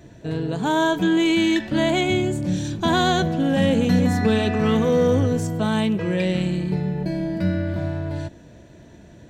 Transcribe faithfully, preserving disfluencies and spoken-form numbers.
A lovely place, a place where grows fine grain.